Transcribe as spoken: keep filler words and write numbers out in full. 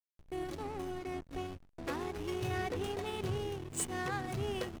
मोड़ पे आधी आधी मेरी सारी